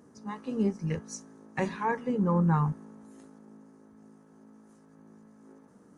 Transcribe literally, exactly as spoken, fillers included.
Smacking his lips. I hardly know now.